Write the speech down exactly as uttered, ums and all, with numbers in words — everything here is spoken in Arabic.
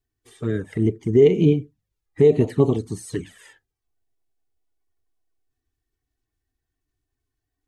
في في الابتدائي هي كانت فترة الصيف.